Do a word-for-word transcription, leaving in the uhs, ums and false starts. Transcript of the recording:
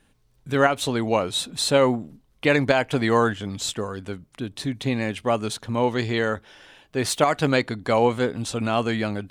There absolutely was. So getting back to the origin story, the, the two teenage brothers come over here. They start to make a go of it, and so now they're young